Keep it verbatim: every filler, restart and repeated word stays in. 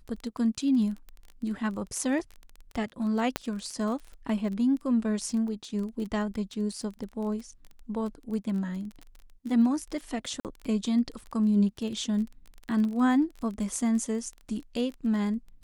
But to continue, you have observed that unlike yourself, I have been conversing with you without the use of the voice, but with the mind. The most effectual agent of communication and one of the senses, the ape man,